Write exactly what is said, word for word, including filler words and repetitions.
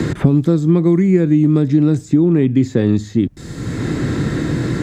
Fantasmagoria di immaginazione e di sensi.